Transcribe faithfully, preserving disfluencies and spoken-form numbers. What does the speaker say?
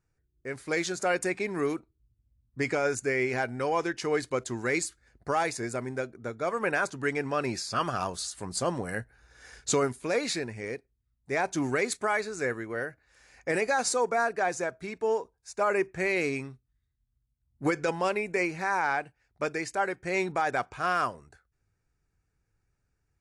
inflation started taking root because they had no other choice but to raise prices. I mean, the, the government has to bring in money somehow from somewhere. So inflation hit. They had to raise prices everywhere. And it got so bad, guys, that people started paying with the money they had, but they started paying by the pound.